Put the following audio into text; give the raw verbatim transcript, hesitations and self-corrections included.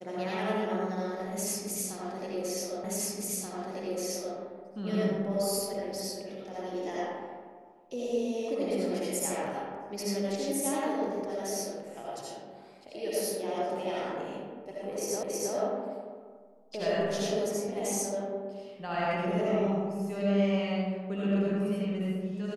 La mia anima non è fissata di questo, è fissata di questo. Io non posso permettere per tutta la vita. E quindi mi sono licenziata. Mi sono licenziata e ho detto adesso che faccio? Cioè io ho studiato tre anni per questo, questo, e ho lasciato così presto. No, è che è una questione, quello per cui sei investito